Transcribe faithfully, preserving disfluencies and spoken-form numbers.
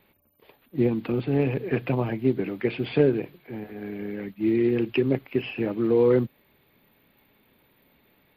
Y entonces estamos aquí, pero ¿qué sucede? Eh, aquí el tema es que se habló en